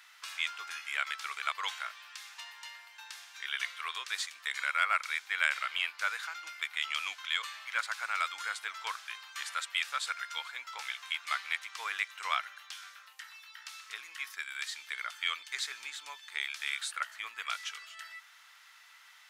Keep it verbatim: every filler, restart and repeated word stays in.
ciento del diámetro de la broca. El electrodo desintegrará la red de la herramienta dejando un pequeño núcleo y las acanaladuras del corte. Estas piezas se recogen con el kit magnético ElectroArc. El índice de desintegración es el mismo que el de extracción de machos.